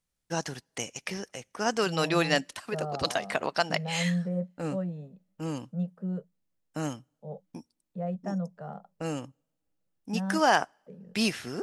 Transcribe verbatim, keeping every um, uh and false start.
クアドルって、エク、エクアドルの料理なんて食べたことないからわかんない。南米っうん、ぽいうん、肉うん、を焼いたのかうん。肉なはっていう。ビーフ